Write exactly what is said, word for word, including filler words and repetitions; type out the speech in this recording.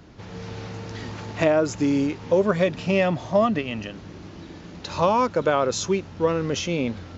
has the overhead cam Honda engine. Talk about a sweet running machine.